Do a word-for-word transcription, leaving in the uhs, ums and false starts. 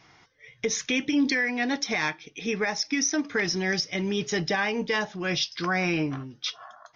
Escaping during an attack, he rescues some prisoners and meets a dying Death Wish Strange.